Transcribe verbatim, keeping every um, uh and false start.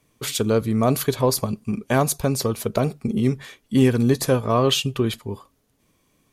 Schriftsteller wie Manfred Hausmann und Ernst Penzoldt verdankten ihm ihren literarischen Durchbruch.